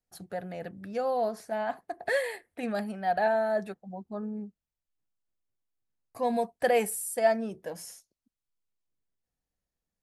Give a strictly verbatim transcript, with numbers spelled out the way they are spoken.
súper nerviosa. Te imaginarás, yo como con como trece añitos.